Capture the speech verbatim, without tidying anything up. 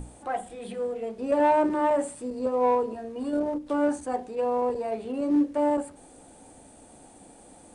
Pasižiūriu dienas, joju miltus, atjoja žintas.